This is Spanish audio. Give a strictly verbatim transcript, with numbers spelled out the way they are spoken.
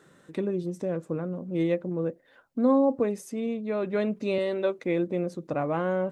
¿Qué le dijiste al fulano? Y ella como de, no, pues sí, yo, yo entiendo que él tiene su trabajo